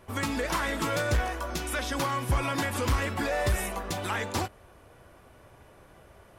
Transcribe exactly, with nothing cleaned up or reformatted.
In the high grade, say she want follow me to my place. Like